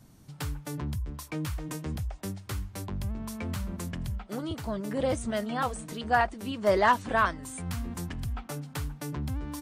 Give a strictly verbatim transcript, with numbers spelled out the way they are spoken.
Unii congresmeni au strigat Vive la France.